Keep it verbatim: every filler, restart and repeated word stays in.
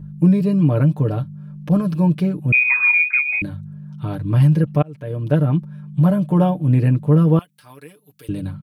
ᱩᱱᱤᱨᱮᱱ ᱢᱟᱨᱟᱝ ᱠᱚᱲᱟ ᱯᱚᱱᱚᱛ ᱜᱚᱢᱠᱮ ᱩᱱᱤ ᱟᱨ ᱢᱚᱦᱮᱱᱫᱨᱚ ᱯᱟᱞ ᱛᱟᱭᱚᱢ ᱫᱟᱨᱟᱢ ᱢᱟᱨᱟᱝ ᱠᱚᱲᱟ ᱩᱱᱤᱨᱮᱱ ᱠᱚᱲᱟᱣᱟᱜ ᱴᱷᱟᱣ ᱨᱮ ᱩᱯᱮᱞ ᱮᱱᱟ ᱾